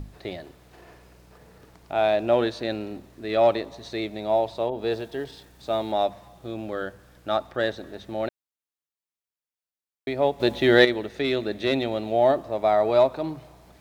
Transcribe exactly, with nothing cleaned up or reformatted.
ten. I notice in the audience this evening also visitors, some of whom were not present this morning. We hope that you're able to feel the genuine warmth of our welcome